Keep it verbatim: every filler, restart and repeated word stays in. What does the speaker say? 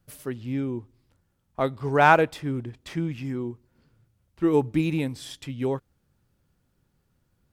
for you, our gratitude to you through obedience to your